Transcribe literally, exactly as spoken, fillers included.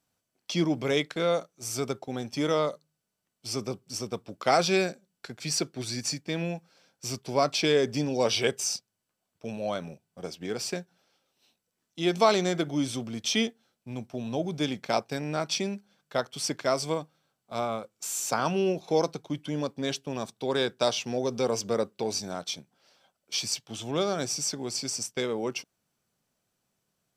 Киро Брейка, за да коментира, за да, за да покаже какви са позициите му за това, че е един лъжец, по-моему, разбира се. И едва ли не да го изобличи, но по много деликатен начин, както се казва, а, само хората, които имат нещо на втория етаж, могат да разберат този начин. Ще си позволя да не си съглася с тебе, Лъчо.